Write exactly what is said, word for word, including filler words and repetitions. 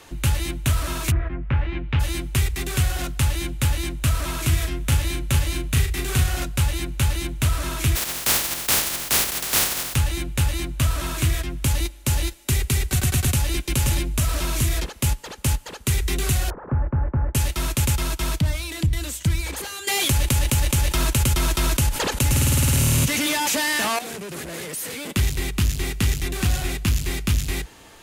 All over the place.